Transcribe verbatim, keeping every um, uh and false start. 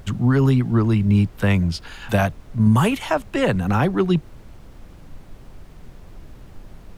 really, really neat things that might have been, and I really